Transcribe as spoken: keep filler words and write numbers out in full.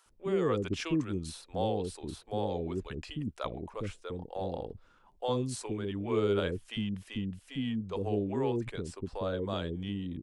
Where are the children, small, so small, with my teeth I will crush them all. On so many wood I feed, feed, feed, the whole world can supply my need.